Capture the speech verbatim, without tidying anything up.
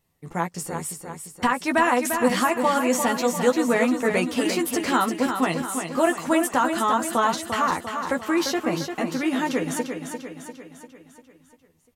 Practices. Pack your bags with high-quality essentials you'll be wearing for vacations to come with Quince. Go to quince.com slash pack for free shipping and three hundred